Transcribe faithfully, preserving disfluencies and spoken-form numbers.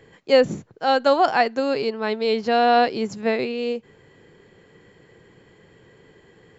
yes, uh, the work I do in my major is very